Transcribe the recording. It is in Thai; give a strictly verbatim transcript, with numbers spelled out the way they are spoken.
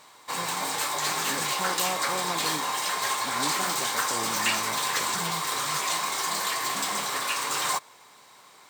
ใช่ว่าเพราะมันเป็นหนังสร้างจากการ์ตูนนะครับ